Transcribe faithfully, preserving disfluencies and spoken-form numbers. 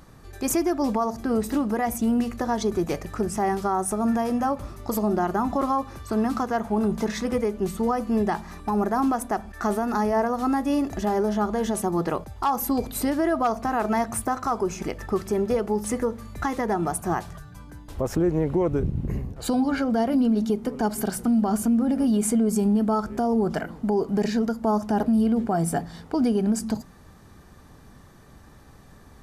Десе де бұл балықты өсіру біраз еңбекті қажет етеді. Күн сайынғы азығын дайындау, құзғындардан қорғау, сонымен қатар оның тіршілік ететін су айдынында мамырдан бастап қазан ай аралығына дейін жайлы жағдай жасап отыру. Ал суық түсе бере балықтар арнайы қыстаққа көшіріледі. Көктемде бұл цикл қайтадан басталады. Последние годы Соңғы жылдары мемлекеттік тапсырыстың басым бөлігі Есіл өзеніне бағытталып отыр. Бұл бір жылдық балықтардың елу пайызы. Бұл дегеніміз тұқ